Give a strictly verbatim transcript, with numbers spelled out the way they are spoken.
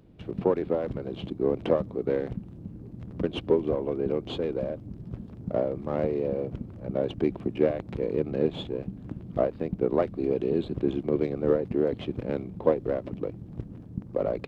for forty-five minutes to go and talk with their principals, although they don't say that. Uh, my, uh, and I speak for Jack uh, in this, uh, I think the likelihood is that this is moving in the right direction, and quite rapidly. But I